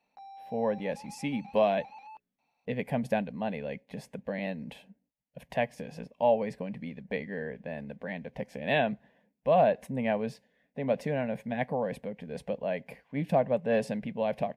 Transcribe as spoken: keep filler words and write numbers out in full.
for the S E C, but if it comes down to money, like just the brand of Texas is always going to be the bigger than the brand of Texas A and M. But something I was thinking about too, and I don't know if McElroy spoke to this, but like we've talked about this and people I've talked